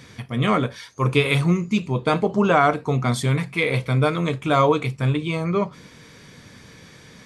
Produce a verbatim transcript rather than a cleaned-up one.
española, porque es un tipo tan popular con canciones que están dando en el clavo y que están leyendo